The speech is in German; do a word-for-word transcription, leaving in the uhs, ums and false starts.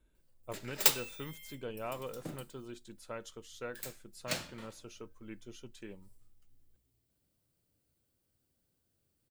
Ab Mitte der fünfziger Jahre öffnete sich die Zeitschrift stärker für zeitgenössische politische Themen.